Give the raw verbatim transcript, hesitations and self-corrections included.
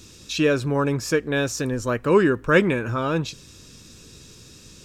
she has morning sickness and is like, oh, you're pregnant, huh? And she,